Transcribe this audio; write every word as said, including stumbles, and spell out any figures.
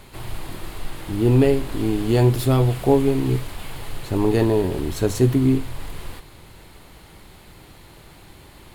Yinay yang tusawa kovin samangene sasitwi